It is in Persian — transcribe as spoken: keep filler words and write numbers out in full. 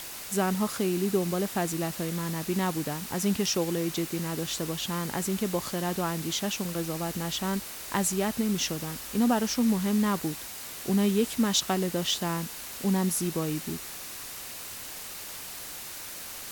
زنها خیلی دنبال فضیلت‌های معنوی نبودن، از اینکه شغلای جدی نداشته باشن، از اینکه با خرد و اندیشه‌شون قضاوت نشن اذیت نمی‌شدن. اینا براشون مهم نبود. اونا یک مشغله داشتن، اونم زیبایی بود.